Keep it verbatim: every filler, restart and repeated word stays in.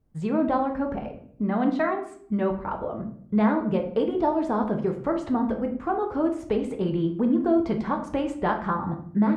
Zero dollar copay. No insurance? No problem. Now get eighty dollars off of your first month with promo code space eighty when you go to Talkspace dot com.